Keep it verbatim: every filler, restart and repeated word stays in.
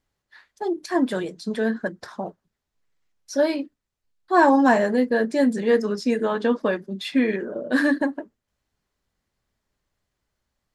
但看久眼睛就会很痛，所以后来我买了那个电子阅读器之后就回不去了。